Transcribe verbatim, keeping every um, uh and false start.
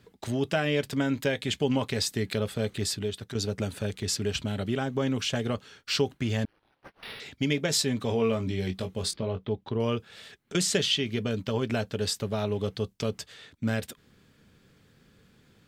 kvótáért mentek, és pont ma kezdték el a felkészülést, a közvetlen felkészülést már a világbajnokságra, sok pihen. Mi még beszélünk a hollandiai tapasztalatokról. Összességében te hogy látod ezt a válogatottat, mert